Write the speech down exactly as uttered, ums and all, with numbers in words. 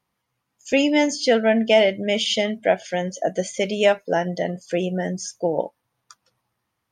Freeman's children get admission preference at the City of London Freeman's School.